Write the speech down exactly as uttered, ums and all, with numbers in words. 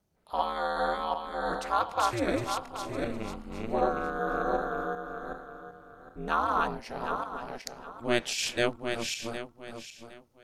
Our, our top two mm-hmm. were Naja, which, which, which, which